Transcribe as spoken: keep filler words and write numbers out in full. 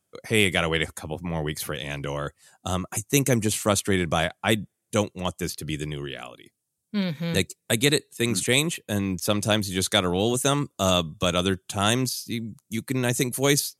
hey, I got to wait a couple more weeks for Andor. Um, I think I'm just frustrated by, I don't want this to be the new reality. Mm-hmm. Like, I get it. Things change, and sometimes you just got to roll with them. Uh, but other times you, you can, I think, voice